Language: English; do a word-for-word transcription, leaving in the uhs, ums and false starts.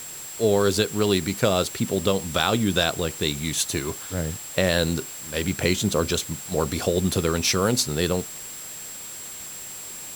Or is it really because people don't value that like they used to? Right. And maybe patients are just more beholden to their insurance and they don't